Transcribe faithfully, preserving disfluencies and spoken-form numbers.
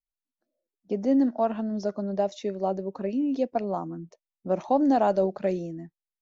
Єдиним органом законодавчої влади в Україні є парламент – Верховна Рада України.